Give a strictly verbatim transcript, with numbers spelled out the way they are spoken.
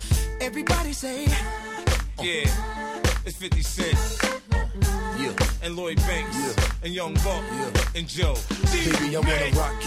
Everybody say, yeah, it's fifty Cent, yeah, and Lloyd Banks, yeah, and Young Buck, yeah, and Joe. Baby, I wanna rock